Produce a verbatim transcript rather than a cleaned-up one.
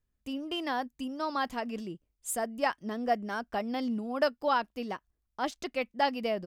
ತಿಂಡಿನ ತಿನ್ನೋ ಮಾತ್ ಹಾಗಿರ್ಲಿ, ಸದ್ಯ ನಂಗದ್ನ ಕಣ್ಣಲ್ಲ್ ನೋಡಕ್ಕೂ ಆಗ್ತಿಲ್ಲ, ಅಷ್ಟ್ ಕೆಟ್ದಾಗಿದೆ ಅದು.